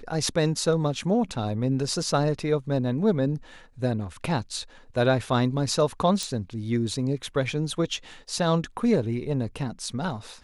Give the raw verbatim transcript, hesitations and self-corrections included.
I spend so much more time in the society of men and women than of cats that I find myself constantly using expressions which sound queerly in a cat's mouth.